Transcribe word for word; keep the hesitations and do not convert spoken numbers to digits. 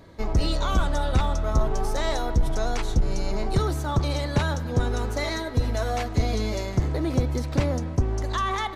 We on a long road to self-destruction. You was so in love, you weren't gonna tell me nothing. Let me get this clear.